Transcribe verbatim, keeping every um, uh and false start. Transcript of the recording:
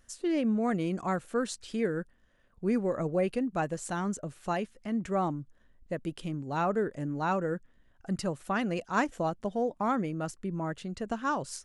Yesterday morning, our first here, we were awakened by the sounds of fife and drum that became louder and louder until finally I thought the whole army must be marching to the house.